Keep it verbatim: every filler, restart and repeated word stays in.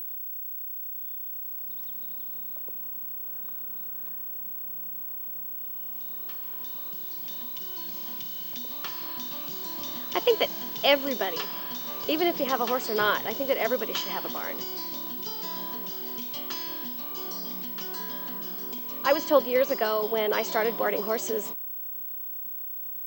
I think that everybody, even if you have a horse or not, I think that everybody should have a barn. I was told years ago when I started boarding horses